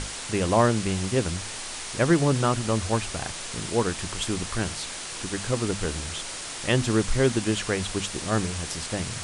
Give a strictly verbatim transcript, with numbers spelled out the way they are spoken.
The alarm being given, everyone mounted on horseback in order to pursue the prince, to recover the prisoners, and to repair the disgrace which the army had sustained.